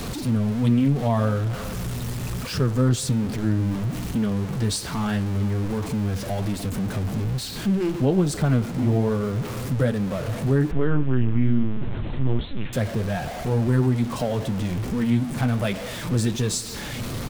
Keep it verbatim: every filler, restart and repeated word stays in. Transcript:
you know, when you are traversing through, you know, this time when you're working with all these different companies, mm-hmm. what was kind of your bread and butter? Where where were you most effective at, or where were you called to do? Were you kind of like, was it just